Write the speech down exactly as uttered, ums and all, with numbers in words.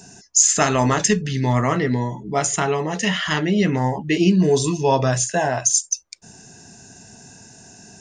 سلامت بیماران ما و سلامت همه ما به این موضوع وابسته است.